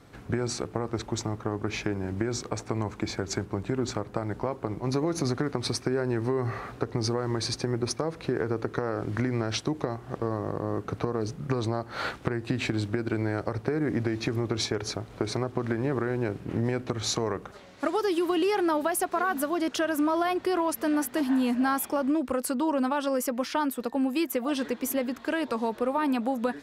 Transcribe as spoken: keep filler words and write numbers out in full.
Без аппарата искусственного кровообращения, без остановки сердца имплантируется артальный клапан. Он заводится в закрытом состоянии в так называемой системе доставки. Это такая длинная штука, которая должна пройти через бедренную артерию и дойти внутрь сердца. То есть она по длине в районе метр сорок. Робота ювелірна. Увесь апарат заводять через маленький розтин на стегні. На складну процедуру наважилися, бо шанс у такому віці вижити після відкритого оперування був би